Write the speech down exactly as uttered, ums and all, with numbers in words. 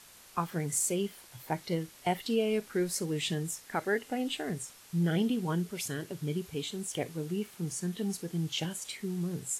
offering safe, effective, F D A-approved solutions covered by insurance. ninety-one percent of M I D I patients get relief from symptoms within just two months.